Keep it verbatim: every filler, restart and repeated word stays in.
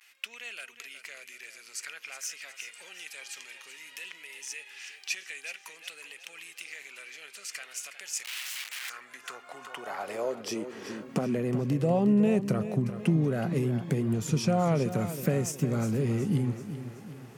Letture, la rubrica di Rete Toscana Classica che ogni terzo mercoledì del mese cerca di dar conto delle politiche che la regione toscana sta perseguendo in ambito culturale. Oggi parleremo di donne, tra cultura e impegno sociale, tra festival e in